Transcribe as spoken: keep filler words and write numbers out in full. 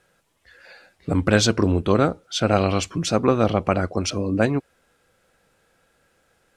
L'empresa promotora serà la responsable de reparar qualsevol dany ocasionat.